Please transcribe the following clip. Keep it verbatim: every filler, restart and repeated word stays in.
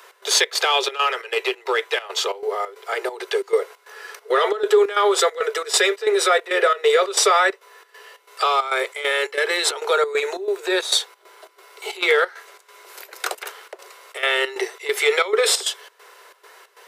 the six thousand on them and they didn't break down, so uh, I know that they're good. What I'm going to do now is I'm going to do the same thing as I did on the other side, uh, and that is I'm going to remove this here, and if you notice,